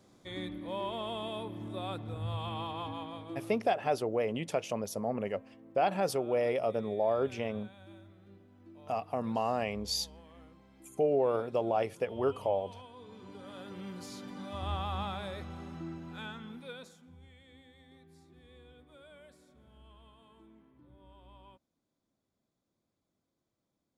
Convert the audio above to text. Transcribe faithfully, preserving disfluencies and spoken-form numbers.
I think that has a way, and you touched on this a moment ago, that has a way of enlarging uh, our minds for the life that we're called.